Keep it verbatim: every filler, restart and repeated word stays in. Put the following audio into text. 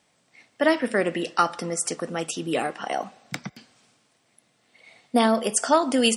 But I prefer to be optimistic with my T B R pile. Now, it's called Dewey's